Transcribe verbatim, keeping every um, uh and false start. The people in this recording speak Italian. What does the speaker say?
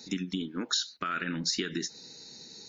il Linux pare non sia destinato